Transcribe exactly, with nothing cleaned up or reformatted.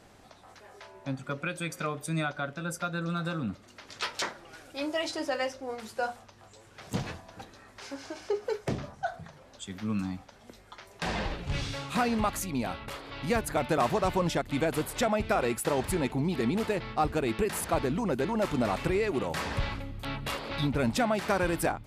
Pentru că prețul extra-opțiunii la cartelă scade lună de lună. Intră și tu să vezi cum stă. Ce glume ai. Hai în Maximia! Ia-ți cartela Vodafone și activează-ți cea mai tare extra-opțiune cu mii de minute, al cărei preț scade lună de lună până la trei euro. Intră în cea mai tare rețea.